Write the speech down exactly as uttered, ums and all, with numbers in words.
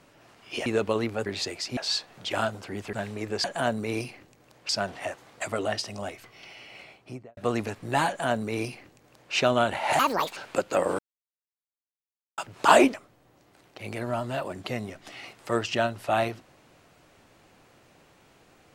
He that believeth, thirty-six, yes, John three thirty, on me, the Son on me, Son hath everlasting life. He that believeth not on me shall not have life, but the abide. Can't get around that one, can you? First John five,